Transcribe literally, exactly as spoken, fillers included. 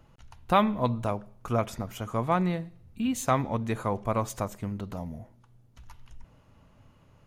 Tam oddał klacz na przechowanie i sam odjechał parostatkiem do domu.